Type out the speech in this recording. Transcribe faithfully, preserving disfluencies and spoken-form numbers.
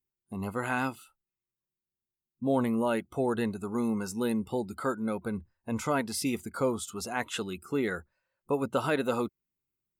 I never have. Morning light poured into the room as Lynn pulled the curtain open and tried to see if the coast was actually clear, but with the height of the hotel